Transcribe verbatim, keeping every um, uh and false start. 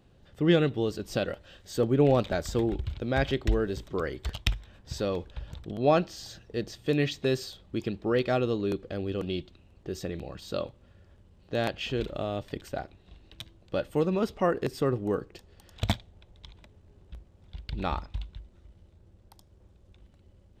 three hundred bullets, et cetera. So we don't want that. So the magic word is break. So once it's finished this, we can break out of the loop and we don't need this anymore. So that should uh, fix that. But for the most part, it sort of worked. Not.